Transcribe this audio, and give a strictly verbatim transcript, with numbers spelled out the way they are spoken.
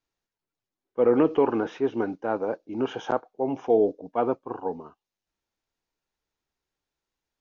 Però no torna a ser esmentada i no se sap quan fou ocupada per Roma.